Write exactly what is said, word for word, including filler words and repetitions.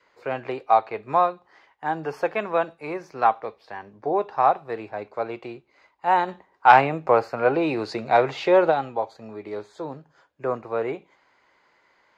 friendly arcade mug, and the second one is laptop stand. Both are very high quality and I am personally using. I will share the unboxing video soon, don't worry.